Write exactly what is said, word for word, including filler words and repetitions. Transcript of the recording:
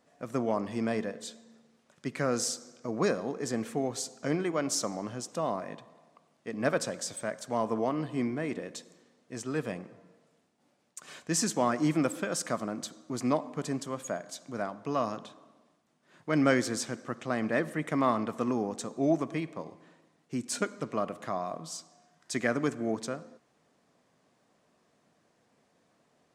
of the one who made it, because a will is in force only when someone has died. It never takes effect while the one who made it is living. This is why even the first covenant was not put into effect without blood. When Moses had proclaimed every command of the law to all the people, he took the blood of calves, together with water